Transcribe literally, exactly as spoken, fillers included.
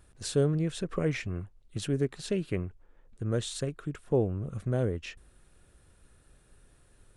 The ceremony of separation is with the Kosekin the most sacred form of marriage.